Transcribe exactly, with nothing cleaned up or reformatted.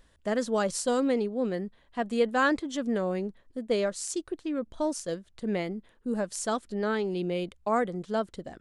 That is why so many women have the advantage of knowing that they are secretly repulsive to men who have self-denyingly made ardent love to them.